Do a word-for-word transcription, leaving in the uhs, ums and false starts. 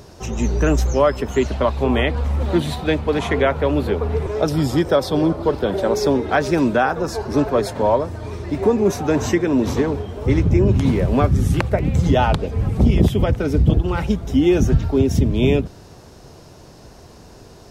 De transporte é feita pela Comec para os estudantes poderem chegar até o museu. As visitas elas são muito importantes, elas são agendadas junto à escola e quando um estudante chega no museu, ele tem um guia, uma visita guiada, e isso vai trazer toda uma riqueza de conhecimento.